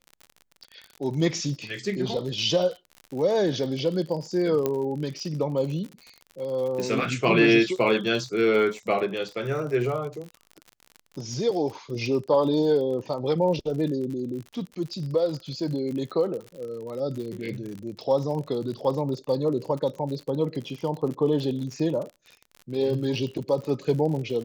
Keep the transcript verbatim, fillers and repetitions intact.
Au Mexique. Au Mexique, du coup j'avais ja... Ouais, j'avais jamais pensé euh, au Mexique dans ma vie. Euh, et ça va, tu parlais, tu, parlais bien, euh, tu parlais bien espagnol déjà et tout? Zéro. Je parlais, enfin euh, vraiment, j'avais les, les, les toutes petites bases, tu sais, de l'école, euh, voilà, des de, de, de trois ans, que, des trois ans d'espagnol, des trois quatre ans d'espagnol que tu fais entre le collège et le lycée là. Mais, mais j'étais pas très très bon, donc j'avais